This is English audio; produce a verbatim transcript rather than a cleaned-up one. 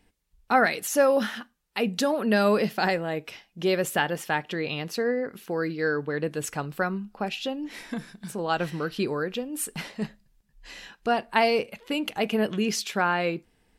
All right, so I don't know if I like gave a satisfactory answer for your where did this come from question. It's a lot of murky origins. But I think I can at least try